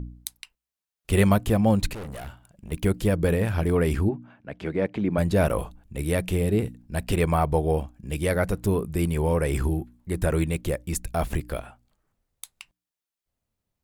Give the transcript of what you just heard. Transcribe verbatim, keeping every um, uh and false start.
Kirima kia Mount Kenya nikio kia mbere hari uraihu na kio gia Kilimanjaro ni gia keri na Kirima Mbogo ni gia gatatu thiini wa uraihu gitaru-ini kia East Africa.